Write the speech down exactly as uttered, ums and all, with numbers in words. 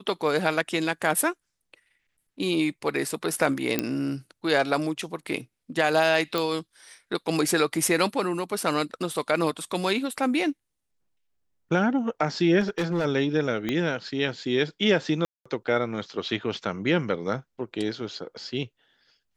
tocó dejarla aquí en la casa y por eso pues también cuidarla mucho porque ya la edad y todo, lo- como dice, lo que hicieron por uno, pues ahora nos toca a nosotros como hijos también. Claro, así es, es la ley de la vida, sí, así es. Y así nos va a tocar a nuestros hijos también, ¿verdad? Porque eso es así.